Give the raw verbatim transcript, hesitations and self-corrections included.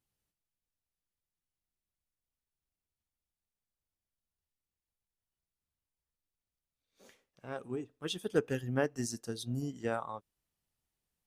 Ah oui, moi j'ai fait le périmètre des États-Unis il y a